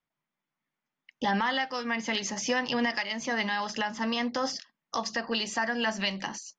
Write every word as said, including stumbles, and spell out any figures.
La mala comercialización y una carencia de nuevos lanzamientos obstaculizaron las ventas.